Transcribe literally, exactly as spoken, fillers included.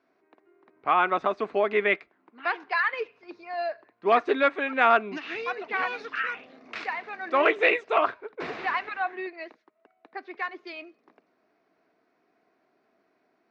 Pan, was hast du vor? Geh weg. Nein. Was? Gar nichts. Ich, äh... Du hast den Löffel in der Hand. Nein, hab ich gar nicht. Ich bin einfach nur doch, lügen. Ich seh's doch. Ich bin einfach nur am Lügen ist. Du kannst mich gar nicht sehen.